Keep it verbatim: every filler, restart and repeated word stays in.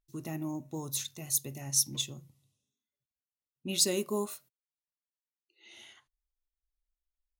بودن و بطر دست به دست می شد. میرزایی گفت